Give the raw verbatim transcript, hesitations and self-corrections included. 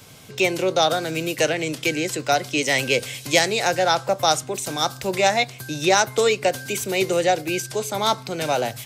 केंद्रों द्वारा नवीनीकरण इनके लिए स्वीकार किए जाएंगे। यानी अगर आपका पासपोर्ट समाप्त हो गया है या तो इकतीस मई दो हज़ार बीस को समाप्त होने वाला है,